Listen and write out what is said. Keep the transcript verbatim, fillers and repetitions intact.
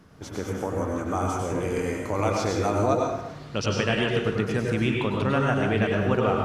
¿Qué forma además de colarse el agua? Los operarios de Protección Civil controlan la ribera del Huerva.